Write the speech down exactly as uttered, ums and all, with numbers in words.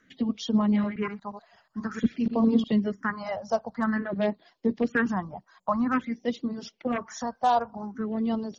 koszty utrzymania obiektu, do wszystkich pomieszczeń zostanie zakupione nowe wyposażenie. Ponieważ jesteśmy już po przetargu wyłoniony